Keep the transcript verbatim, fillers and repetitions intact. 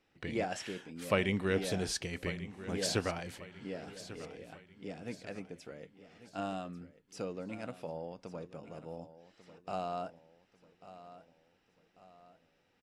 Yeah, escaping. Yeah. Fighting grips yeah. and escaping, like yeah. survive. Yeah, yeah. survive. Yeah, yeah. yeah, I think I think that's right. Um, so learning how to fall at the white belt level. Uh,